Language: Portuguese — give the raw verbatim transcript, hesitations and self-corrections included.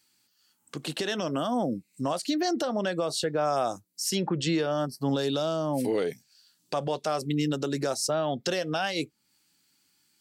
Porque, querendo ou não, nós que inventamos o negócio de chegar cinco dias antes de um leilão. Foi. Pra botar as meninas da ligação, treinar e